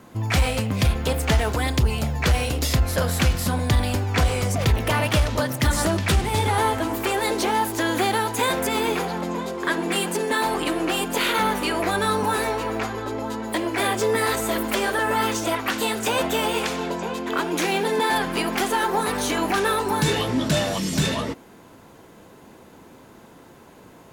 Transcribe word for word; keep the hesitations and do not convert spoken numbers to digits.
Hey, it's better when we wait. So sweet, so many ways. I gotta get what's coming. So give it up, I'm feeling just a little tempted. I need to know, you need to have you one-on-one. Imagine us, I feel the rush, yeah, I can't take it. I'm dreaming of you, cause I want you one-on-one.